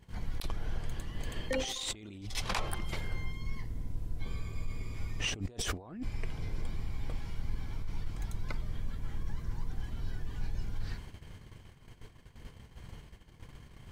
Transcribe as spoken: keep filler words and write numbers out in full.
Silly. So that's one.